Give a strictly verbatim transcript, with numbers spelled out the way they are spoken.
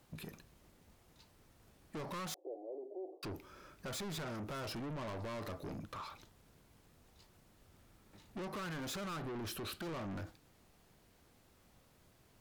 joka oli kutsu ja sisään pääsy Jumalan valtakuntaan. Jokainen sanajulistustilanne